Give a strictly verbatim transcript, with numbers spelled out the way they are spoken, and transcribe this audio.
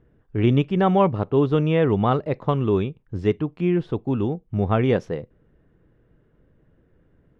ৰিণিকী নামৰ ভাটৌজনীয়ে ৰুমাল এখন লৈ জেতুকীৰ চকুলো মোহাৰি আছে।